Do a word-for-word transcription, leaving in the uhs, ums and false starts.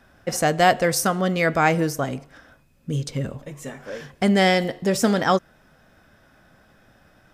I've said that, there's someone nearby who's like, me too. Exactly. And then there's someone else